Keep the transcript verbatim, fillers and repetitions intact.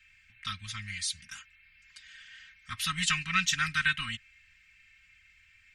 없다고 설명했습니다. 앞서 미 정부는 지난달에도